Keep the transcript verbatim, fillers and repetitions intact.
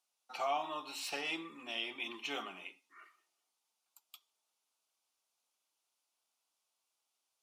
A town of the same name in Germany.